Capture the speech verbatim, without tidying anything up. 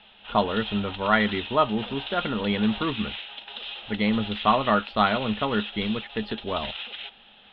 colors, and a variety of levels was definitely an improvement. The game has a solid art style and color scheme which fits it well.